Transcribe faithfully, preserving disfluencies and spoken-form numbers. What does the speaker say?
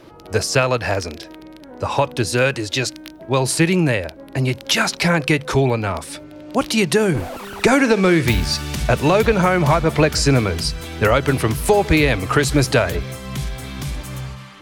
The salad hasn't. The hot dessert is just, well, sitting there, and you just can't get cool enough. What do you do? Go to the movies at Logan Home Hyperplex Cinemas. They're open from four p m Christmas Day.